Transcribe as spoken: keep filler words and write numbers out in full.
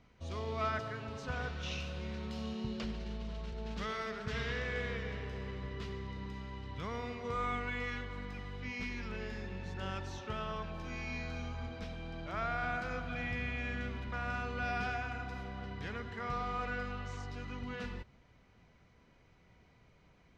so I can touch you. But hey, don't worry if the feeling's not strong for you. I have lived my life in accordance to the wind.